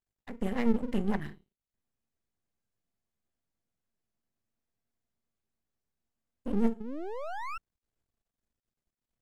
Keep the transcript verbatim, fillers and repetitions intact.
Tiếng Anh cũng tính à? Tiếng Nhật.